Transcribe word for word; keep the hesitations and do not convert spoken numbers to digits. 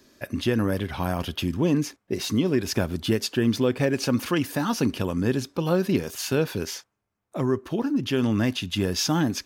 and generated high-altitude winds, this newly discovered jet stream is located some three thousand kilometres below the Earth's surface. A report in the journal Nature Geoscience